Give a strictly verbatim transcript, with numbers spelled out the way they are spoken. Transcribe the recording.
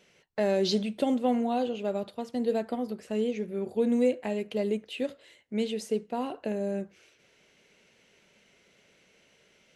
Heu, j'ai du temps devant moi, genre je vais avoir trois semaines de vacances, donc ça y est, je veux renouer avec la lecture, mais je sais pas, heu